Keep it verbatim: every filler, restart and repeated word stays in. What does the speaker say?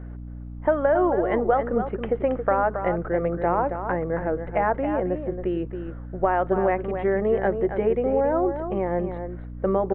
Hello, and welcome, welcome to Kissing Frogs and Grooming Dogs. I'm your host, Abby, and this is the wild and wacky journey of the dating world and the mobile